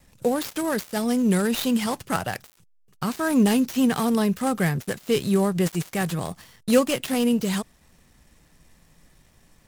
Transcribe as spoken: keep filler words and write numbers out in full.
or stores selling nourishing health products. Offering nineteen online programs that fit your busy schedule, you'll get training to help